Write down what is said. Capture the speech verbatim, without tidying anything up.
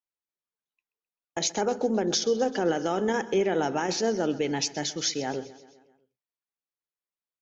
Estava convençuda que la dona era la base del benestar social.